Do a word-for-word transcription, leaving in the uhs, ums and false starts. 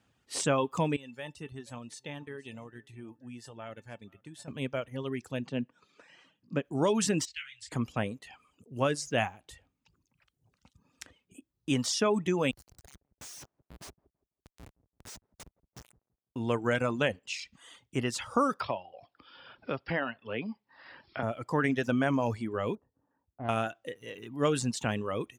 So Comey invented his own standard in order to weasel out of having to do something about Hillary Clinton. But Rosenstein's complaint was that in so doing, Loretta Lynch, it is her call, apparently, uh, according to the memo he wrote, uh, Rosenstein wrote,